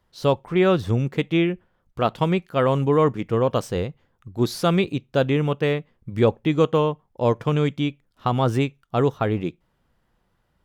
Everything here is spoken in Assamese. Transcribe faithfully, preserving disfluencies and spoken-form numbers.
চক্ৰীয় ঝুম খেতিৰ প্ৰাথমিক কাৰণবোৰৰ ভিতৰত আছে, গোস্বামী ইত্যাদিৰ মতে, ব্যক্তিগত, অৰ্থনৈতিক, সামাজিক আৰু শাৰীৰিক।